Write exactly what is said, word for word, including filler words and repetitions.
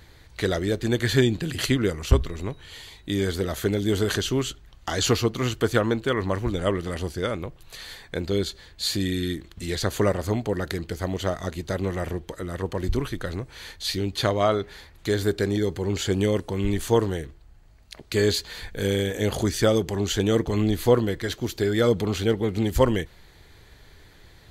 que la vida tiene que ser inteligible a los otros, ¿no? Y desde la fe en el Dios de Jesús, a esos otros, especialmente a los más vulnerables de la sociedad, ¿no? Entonces, si, y esa fue la razón por la que empezamos a, a quitarnos las ropa, las ropas litúrgicas, ¿no? Si un chaval que es detenido por un señor con uniforme, que es eh, enjuiciado por un señor con uniforme, que es custodiado por un señor con uniforme,